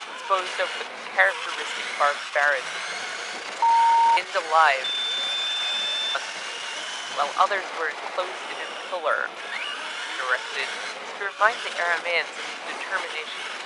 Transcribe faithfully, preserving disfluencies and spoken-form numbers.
disposed of with characteristic barbarity. Skinned alive, while others were enclosed in a pillar, erected to remind the Arameans of his determination